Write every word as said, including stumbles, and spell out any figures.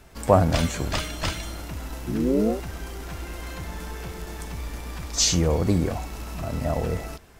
不然很难出。九力哦，啊，鸟威。